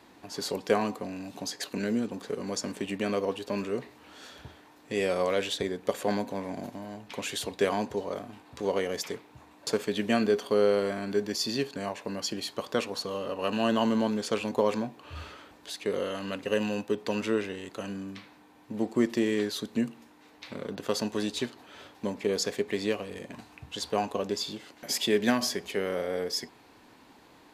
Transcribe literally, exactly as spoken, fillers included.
C'est sur le terrain qu'on qu'on s'exprime le mieux, donc euh, moi ça me fait du bien d'avoir du temps de jeu. Et euh, voilà, j'essaye d'être performant quand, quand je suis sur le terrain pour euh, pouvoir y rester. Ça fait du bien d'être euh, d'être décisif. D'ailleurs, je remercie les supporters, je reçois vraiment énormément de messages d'encouragement. Parce que euh, malgré mon peu de temps de jeu, j'ai quand même beaucoup été soutenu euh, de façon positive. Donc euh, ça fait plaisir et j'espère encore être décisif. Ce qui est bien, c'est que, c'est